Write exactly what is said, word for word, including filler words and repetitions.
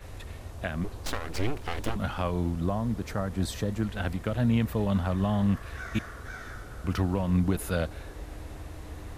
um, surgery. I don't know how long the charge is scheduled. Have you got any info on how long he's able to run with uh,